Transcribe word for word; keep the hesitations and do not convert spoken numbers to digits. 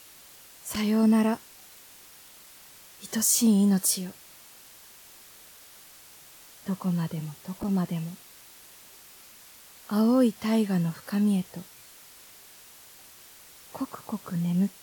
さようなら、愛しい命よ。どこまでもどこまでも、青い大河の深みへと、刻々眠って